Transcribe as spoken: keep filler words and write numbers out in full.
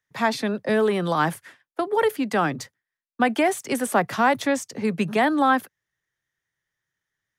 passion early in life, but what if you don't? My guest is a psychiatrist who began life